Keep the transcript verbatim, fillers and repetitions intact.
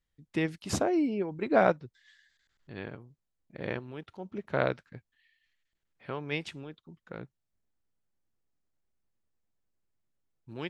teve que sair, obrigado. É, é muito complicado, cara. Realmente muito complicado. Muito